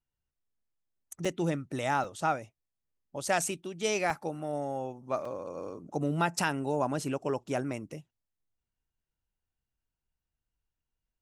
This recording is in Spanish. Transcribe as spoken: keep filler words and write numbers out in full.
de tus empleados, ¿sabes? O sea, si tú llegas como, uh, como un machango, vamos a decirlo coloquialmente,